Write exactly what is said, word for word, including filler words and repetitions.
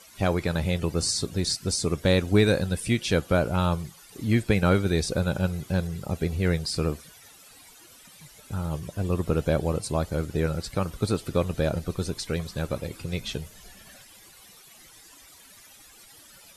how we're going to handle this this this sort of bad weather in the future. But um, you've been over this, and and and I've been hearing sort of um, a little bit about what it's like over there, and it's kind of because it's forgotten about, and because Extreme's now got that connection.